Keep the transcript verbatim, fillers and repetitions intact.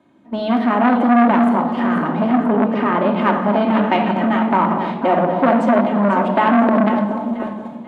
นี้นะคะเราจะมีแบบสอบถามให้ทางคุณลูกค้าได้ทำเพื่อได้นำไปพัฒนาต่อเดี๋ยวรบกวนเชิญทางเราด้านบนนะคะ